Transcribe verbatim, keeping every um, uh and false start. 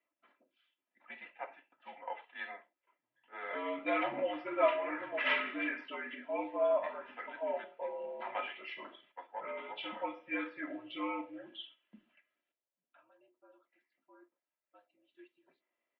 Politik-Taktik bezogen auf den در موضوع درباره مبارزه اسرائیلی‌ها و آمریکا داشته شد. چه خاصیتی اونجا بود؟